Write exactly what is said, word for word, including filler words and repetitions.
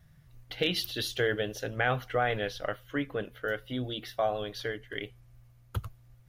Taste disturbance and mouth dryness are frequent for a few weeks following surgery.